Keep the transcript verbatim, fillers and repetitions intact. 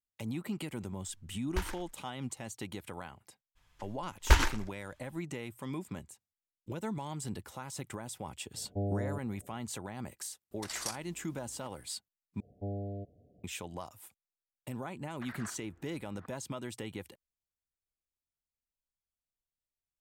And you can get her the most beautiful, time-tested gift around. A watch she can wear every day for movement. Whether mom's into classic dress watches, rare and refined ceramics, or tried and true bestsellers, she'll love. And right now you can save big on the best Mother's Day gift